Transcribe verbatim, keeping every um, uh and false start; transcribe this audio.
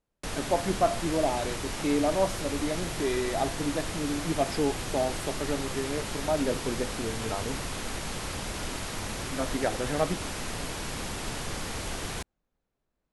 è un po' più particolare perché la nostra praticamente al Politecnico di io faccio sto, sto facendo ingegneria informatica al Politecnico di Milano, una figata, c'è una piccola